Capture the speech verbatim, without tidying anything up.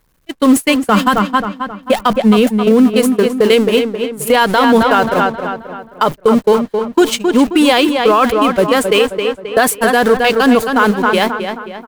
تم سے کہا کہ اپنے فون کے سلسلے میں زیادہ محتاط رہو. اب تم کو کچھ یو پی آئی فراڈ کی وجہ سے دس ہزار روپے کا نقصان ہو گیا ہے.